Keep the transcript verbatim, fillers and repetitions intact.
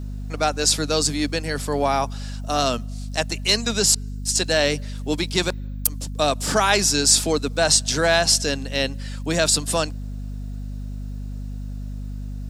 about this for those of you who've been here for a while. Um, at the end of this today, we'll be giving uh, prizes for the best dressed, and, and we have some fun